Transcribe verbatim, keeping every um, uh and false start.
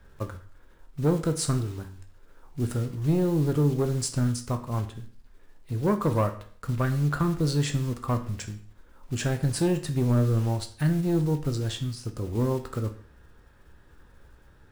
built at Sunderland, with a real little wooden stand stuck onto it. A work of art combining composition with carpentry, which I consider to be one of the most enviable possessions that the world could have.